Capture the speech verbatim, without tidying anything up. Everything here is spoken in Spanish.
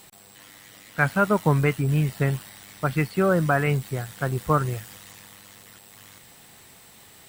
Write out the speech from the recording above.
Casado con Betty Nielsen, falleció en Valencia, California.